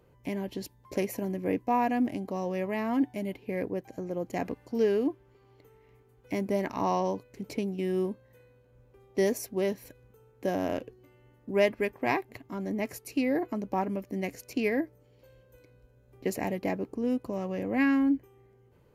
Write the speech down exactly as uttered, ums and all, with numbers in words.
and I'll just place it on the very bottom and go all the way around and adhere it with a little dab of glue. And then I'll continue this with the red rickrack on the next tier, on the bottom of the next tier. Just add a dab of glue, go all the way around,